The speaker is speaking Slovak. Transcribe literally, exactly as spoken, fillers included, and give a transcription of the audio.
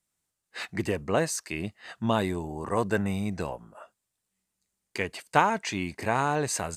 kde blesky majú rodný dom. Keď vtáčí kráľ sa